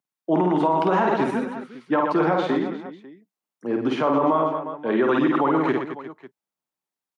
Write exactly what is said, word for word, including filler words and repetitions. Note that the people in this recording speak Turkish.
onun uzantılı herkesin yaptığı her şeyi e, dışarılama e, ya da yıkma, yok etme